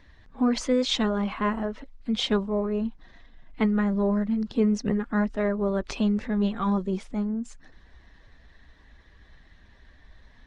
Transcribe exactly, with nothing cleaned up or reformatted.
Horses shall I have, and chivalry, and my lord and kinsman Arthur will obtain for me all these things.